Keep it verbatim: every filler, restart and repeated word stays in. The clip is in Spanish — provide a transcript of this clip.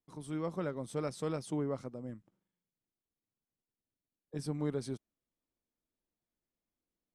Bajo, sube y bajo, la consola sola sube y baja también. Eso es muy gracioso.